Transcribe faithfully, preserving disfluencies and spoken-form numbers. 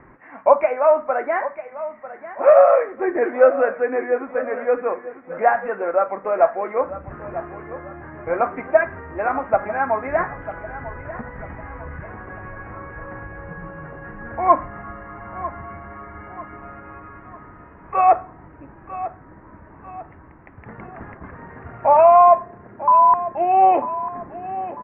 Ok, vamos para allá. Ok, vamos para allá. Ay, estoy nervioso, estoy nervioso, estoy nervioso. Gracias de verdad por todo el apoyo. Reloj tic-tac, le damos la primera mordida. ¡Oh! ¡Oh! ¡Oh! ¡Oh!